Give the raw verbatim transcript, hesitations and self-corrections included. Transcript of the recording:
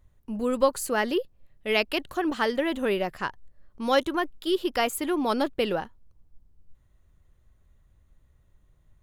বুৰ্বক ছোৱালী। ৰেকেটখন ভালদৰে ধৰি ৰাখা। মই তোমাক কি শিকাইছিলো মনত পেলোৱা।